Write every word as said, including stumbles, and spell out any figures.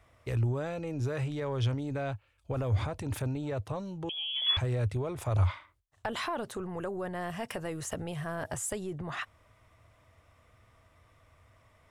بألوان زاهية وجميلة ولوحات فنية تنبض بالحياة والفرح. الحارة الملونة هكذا يسميها السيد محمد